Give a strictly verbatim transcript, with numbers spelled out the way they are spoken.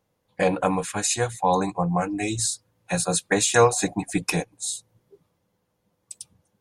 And Amavasya falling on Mondays has a special significance.